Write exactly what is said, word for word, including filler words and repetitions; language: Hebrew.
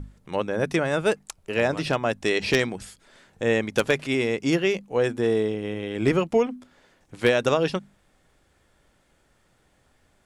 מאוד נהניתי מהעניין הזה, ראיינתי שם את שיימוס, מתאבק אירי, אוהד ליברפול, והדבר הראשון